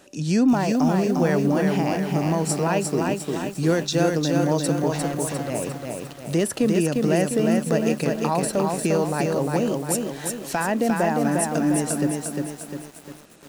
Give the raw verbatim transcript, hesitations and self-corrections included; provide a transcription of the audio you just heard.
You might you only might wear only one wear hat, hat, but most likely, likely you're juggling, juggling multiple hats today. today. This can, this be, a can blessing, be a blessing, but it can, but it also, can also feel like a weight. Finding balance amidst the